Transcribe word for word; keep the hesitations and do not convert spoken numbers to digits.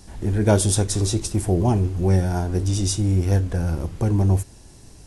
In regards to Section sixty-four one, where the G C C had a appointment of